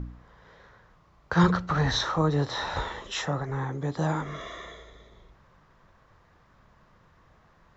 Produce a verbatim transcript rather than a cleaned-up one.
как происходит черная беда.